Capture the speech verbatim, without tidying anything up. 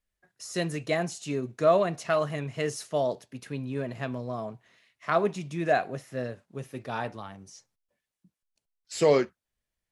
sins against you, go and tell him his fault between you and him alone. How would you do that with the with the guidelines? So